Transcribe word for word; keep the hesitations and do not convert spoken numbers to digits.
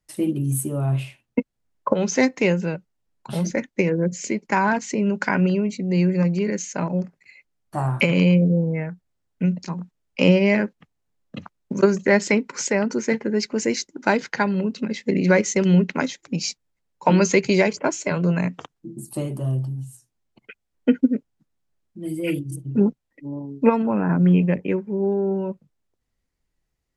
feliz, eu acho. Com certeza, com certeza. Se tá assim no caminho de Deus, na direção, Tá. é, então, é, você é cem por cento certeza de que você vai ficar muito mais feliz, vai ser muito mais feliz. Como eu sei que já está sendo, né? Verdade isso. Mas é isso. Vou- Vamos lá, amiga. Eu vou